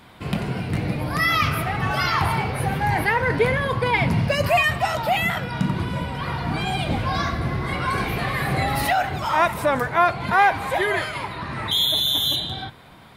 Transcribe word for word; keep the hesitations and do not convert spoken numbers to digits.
Summer, get open! Go Cam, go Cam! Shoot it! Up, Summer, up, up! Shoot it!